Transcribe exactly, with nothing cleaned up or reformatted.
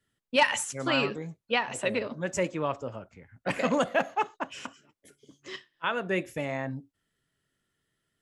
Yes, You're please. Yes, okay. I do. I'm going to take you off the hook here. Okay. I'm a big fan